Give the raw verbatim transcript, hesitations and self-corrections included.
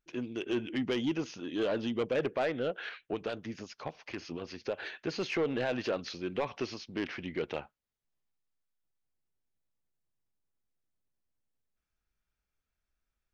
in, in, über jedes, also über beide Beine und dann dieses Kopfkissen, was ich da, das ist schon herrlich anzusehen. Doch, das ist ein Bild für die Götter.